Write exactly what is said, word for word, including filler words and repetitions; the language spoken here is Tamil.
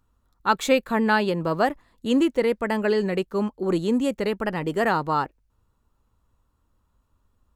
அக்ஷய் கன்னா என்பவர் இந்தித் திரைப்படங்களில் நடிக்கும் ஒரு இந்திய திரைப்பட நடிகர் ஆவார்.